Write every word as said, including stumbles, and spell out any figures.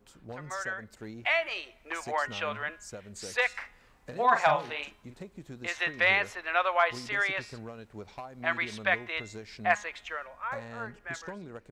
to murder any newborn children, sick or healthy, is advanced in an otherwise serious and respected Essex Journal. I urge members